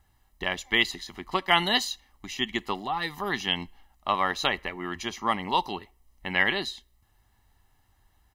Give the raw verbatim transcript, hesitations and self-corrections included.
dash basics. If we click on this, we should get the live version of our site that we were just running locally. And there it is.